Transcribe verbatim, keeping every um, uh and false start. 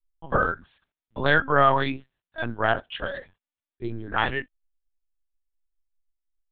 birds, Blair Growy and Rattray, being united